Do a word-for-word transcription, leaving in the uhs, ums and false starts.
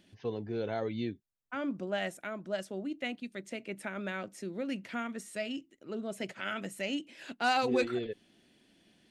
Feeling good. How are you? I'm blessed. I'm blessed. Well, we thank you for taking time out to really conversate. We're going to say conversate uh, yeah, with yeah.